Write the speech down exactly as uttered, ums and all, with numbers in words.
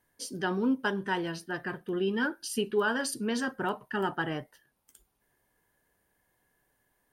Damunt pantalles de cartolina situades més a prop que la paret.